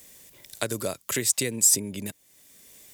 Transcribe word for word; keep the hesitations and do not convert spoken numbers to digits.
ꯑꯗꯨꯒ ꯈ꯭ꯔꯤꯁꯇꯤꯌꯟꯁꯤꯡꯒꯤꯅ